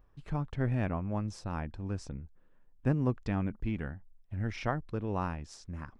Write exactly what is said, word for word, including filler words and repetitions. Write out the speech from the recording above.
She cocked her head on one side to listen, then looked down at Peter, and her sharp little eyes snapped.